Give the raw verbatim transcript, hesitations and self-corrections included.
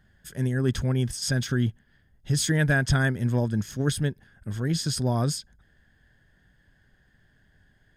In the early twentieth century, history at that time involved enforcement of racist laws.